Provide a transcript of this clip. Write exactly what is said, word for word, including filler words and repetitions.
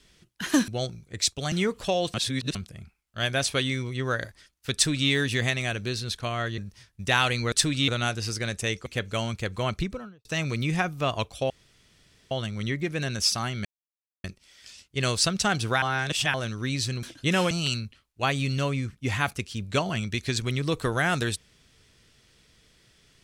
won't explain your call to do something, right? That's why you you were for two years you're handing out a business card, you're doubting whether two years or not this is going to take. Kept going, kept going. People don't understand when you have a, a call, calling when you're given an assignment. You know, sometimes rationale and reason. You know what I mean? Why you know you you have to keep going, because when you look around, there's